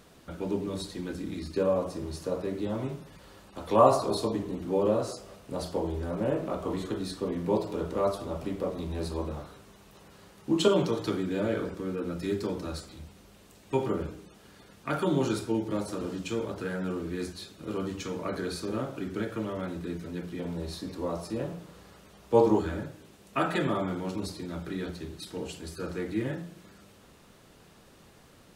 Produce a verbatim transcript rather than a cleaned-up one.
podobnosti medzi ich vzdelávacími stratégiami a klásť osobitný dôraz na spomínané ako východiskový bod pre prácu na prípadných nezhodách. Účelom tohto videa je odpovedať na tieto otázky. Poprvé, ako môže spolupráca rodičov a trénerov viesť rodičov agresora pri prekonávaní tejto nepríjemnej situácie? Po druhé, aké máme možnosti na prijatie spoločnej stratégie?